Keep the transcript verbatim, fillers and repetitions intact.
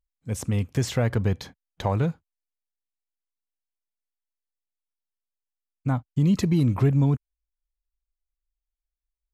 Let's make this track a bit taller. Now, you need to be in grid mode.